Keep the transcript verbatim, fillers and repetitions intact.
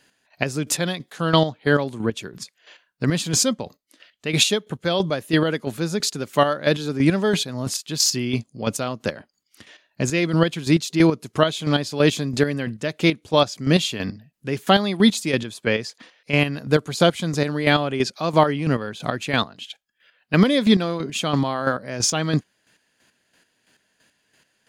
as Lieutenant Colonel Harold Richards. Their mission is simple. Take a ship propelled by theoretical physics to the far edges of the universe, and let's just see what's out there. As Abe and Richards each deal with depression and isolation during their decade-plus mission, they finally reach the edge of space, and their perceptions and realities of our universe are challenged. Now, many of you know Shaun Maher as Simon